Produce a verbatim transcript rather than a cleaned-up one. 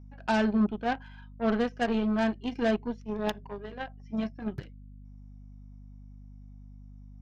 ahalduntuta ordezkariengan isla ikusi beharko dela sinesten dute.